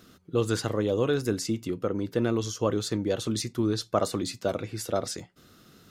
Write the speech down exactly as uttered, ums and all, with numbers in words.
Los desarrolladores del sitio permiten a los usuarios enviar solicitudes para solicitar registrarse.